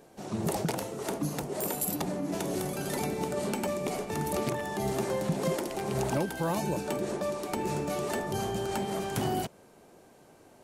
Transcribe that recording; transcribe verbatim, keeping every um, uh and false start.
No problem.